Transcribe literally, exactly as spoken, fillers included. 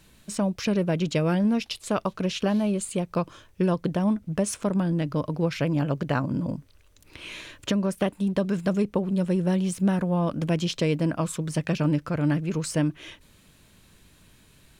są przerywać działalność, co określane jest jako lockdown bez formalnego ogłoszenia lockdownu. W ciągu ostatniej doby w Nowej Południowej Walii zmarło dwadzieścia jeden osób zakażonych koronawirusem.